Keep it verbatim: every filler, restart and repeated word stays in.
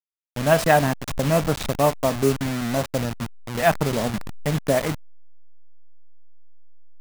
وناس يعني هتستمر الصداقة بين مثلا لآخر العمر. انت